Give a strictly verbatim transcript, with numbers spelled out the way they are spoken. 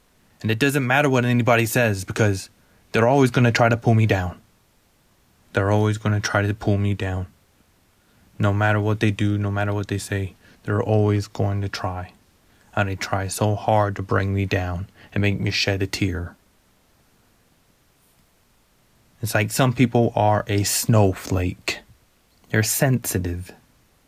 And it doesn't matter what anybody says because they're always going to try to pull me down. They're always going to try to pull me down. No matter what they do, no matter what they say, they're always going to try. And they try so hard to bring me down and make me shed a tear. It's like some people are a snowflake. They're sensitive.